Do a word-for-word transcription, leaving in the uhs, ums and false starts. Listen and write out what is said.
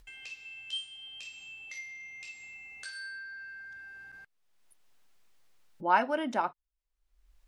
Why would a doctor